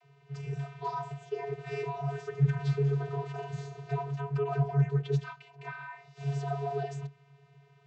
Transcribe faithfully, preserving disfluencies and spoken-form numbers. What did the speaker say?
We're just talking guy. So